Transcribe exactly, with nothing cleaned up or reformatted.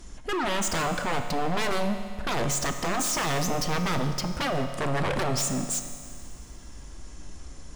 The master, collecting the money, Polly stepped downstairs and told Betty to bring the little innocents.